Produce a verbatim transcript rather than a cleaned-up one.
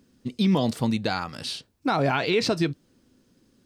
iemand van die dames? Nou ja, eerst had hij op